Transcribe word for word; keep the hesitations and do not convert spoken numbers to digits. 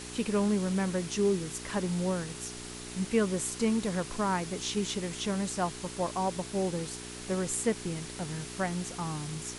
She could only remember Julia's cutting words, and feel the sting to her pride that she should have shown herself before all beholders the recipient of her friend's alms.